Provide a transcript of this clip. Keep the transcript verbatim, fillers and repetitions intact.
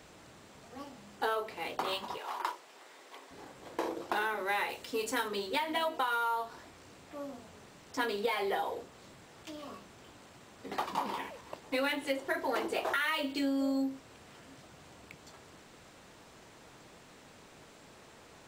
Okay, thank you. Alright, can you tell me yellow ball? Tell me yellow. Yeah. Okay. Who wants this purple one? Say, I do.